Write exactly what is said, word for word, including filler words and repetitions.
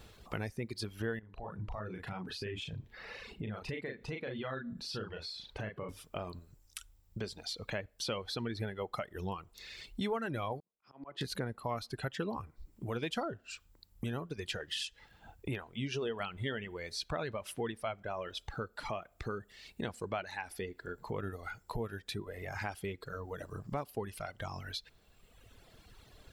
And I think it's a very important part of the conversation. You know, take a take a yard service type of um, business, okay? So somebody's going to go cut your lawn. You want to know how much it's going to cost to cut your lawn. What do they charge? You know, do they charge, you know, usually around here anyway, it's probably about forty-five dollars per cut per, you know, for about a half acre, quarter to a quarter to a, a half acre or whatever, about forty-five dollars.